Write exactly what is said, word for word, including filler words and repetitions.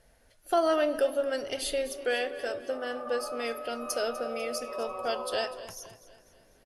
Following Government Issues break-up, the members moved on to other musical projects.